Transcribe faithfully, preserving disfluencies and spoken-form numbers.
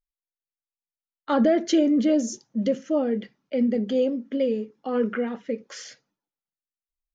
Other changes differed in the gameplay or graphics.